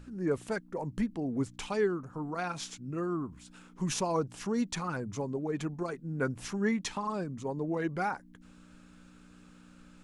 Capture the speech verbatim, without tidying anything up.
the effect on people with tired, harassed nerves who saw it three times on the way to Brighton and three times on the way back.